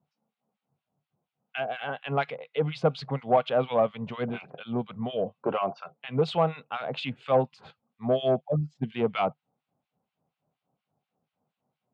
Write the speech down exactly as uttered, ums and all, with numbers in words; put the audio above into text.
A a and, like, every subsequent watch as well, I've enjoyed it a little bit more. Good answer. And this one, I actually felt more positively about.